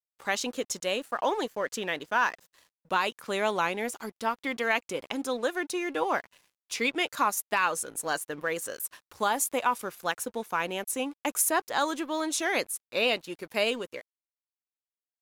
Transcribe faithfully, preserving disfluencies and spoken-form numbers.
Impression kit today for only fourteen ninety-five. Bite Clear aligners are doctor-directed and delivered to your door. Treatment costs thousands less than braces. Plus, they offer flexible financing, accept eligible insurance, and you can pay with your